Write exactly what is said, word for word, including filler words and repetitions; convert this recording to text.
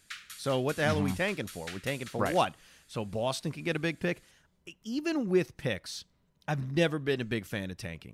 So what the hell mm-hmm. are we tanking for? We're tanking for right. what? So Boston can get a big pick? Even with picks, I've never been a big fan of tanking.